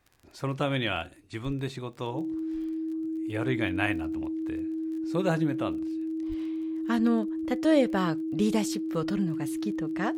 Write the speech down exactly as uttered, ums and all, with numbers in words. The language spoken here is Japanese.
そのためには自分で仕事をやる以外ないなと思って、それで始めたんですよ。あの例えばリーダーシップを取るのが好きとか、